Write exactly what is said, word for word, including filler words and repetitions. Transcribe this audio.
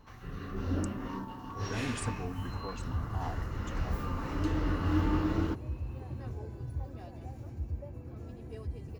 vegetable because my eye is tired.